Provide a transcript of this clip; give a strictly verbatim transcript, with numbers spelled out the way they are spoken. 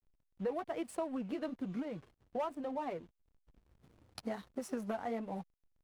The water itself we give them to drink once in a while. Yeah, this is the I M O.